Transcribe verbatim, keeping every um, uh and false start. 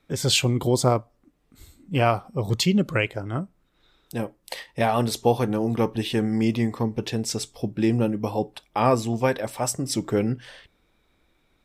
ist es schon ein großer, ja, Routine-Breaker, ne? Ja, ja, und es braucht halt eine unglaubliche Medienkompetenz, das Problem dann überhaupt A, so weit erfassen zu können,